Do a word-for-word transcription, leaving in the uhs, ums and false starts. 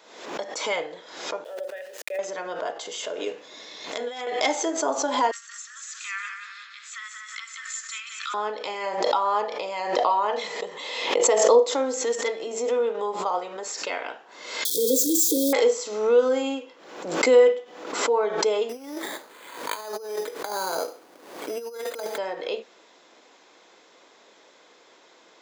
a ten from all of my mascaras that I'm about to show you. And then Essence also has this mascara. It says Essence stays on and on and on. It says ultra resistant, easy to remove volume mascara. This mascara is really good for day use. I would, uh, you work like an eight